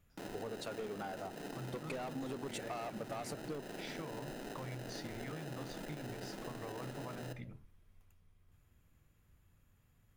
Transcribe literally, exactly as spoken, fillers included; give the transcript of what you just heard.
बहुत अच्छा खेल बनाया था। तो क्या आप मुझे कुछ आ, बता सकते हो? Shaw coincidió en dos filmes con Rodolfo Valentino.